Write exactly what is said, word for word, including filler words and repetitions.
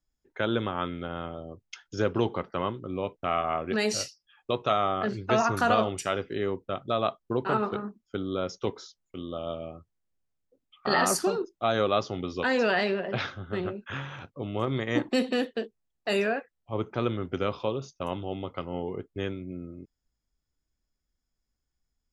بيتكلم عن آه، زي بروكر، تمام، اللي هو بتاع ري- آه، ماشي. اللي هو بتاع بتاع انفستمنت بقى عقارات. ومش عارف ايه وبتاع. لا لا، اه. بروكر في اه. في الستوكس، في ال عارفه انت، الأسهم. ايوه الاسهم بالظبط. أيوه أيوه أيوه. أيوه. المهم ايه، أيوه. هو بيتكلم من البدايه خالص، تمام. هم كانوا اتنين